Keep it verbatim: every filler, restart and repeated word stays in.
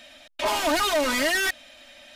Oh, hello there!